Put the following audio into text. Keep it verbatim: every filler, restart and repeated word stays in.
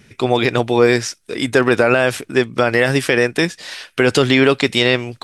como que no puedes interpretarla de, de maneras diferentes, pero estos libros que tienen